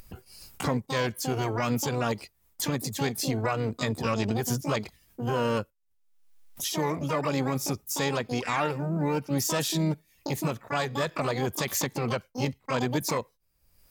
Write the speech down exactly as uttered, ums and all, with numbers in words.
compared to the ones in like twenty twenty-one and twenty twenty. It's like the, sure, nobody wants to say like the R word recession. It's not quite that, but like the tech sector got hit quite a bit. So